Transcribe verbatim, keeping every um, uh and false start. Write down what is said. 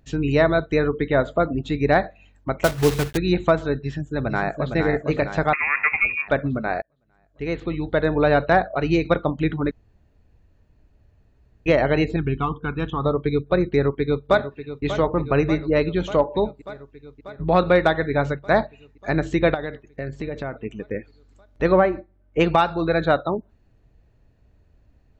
लिया है, मतलब तेरह रुपए के आसपास नीचे गिरा है, मतलब बोल सकते हो कि ये फर्स्ट रजिस्ट्रेशन ने बनाया है, उसने एक अच्छा खासा पैटर्न बनाया है, ठीक है, इसको यू पैटर्न बोला जाता है। और ये एक बार कंप्लीट होने, ठीक है, अगर ये इसने ब्रेकआउट कर दिया चौदह रुपए के ऊपर, ये तेरह रुपए के ऊपर, इस स्टॉक में बड़ी तेजी आएगी जो स्टॉक को बहुत बड़े टारगेट दिखा सकता है। एनएससी का टारगेट, एनएससी का चार्ट देख लेते हैं। देखो भाई एक बात बोल देना चाहता हूँ,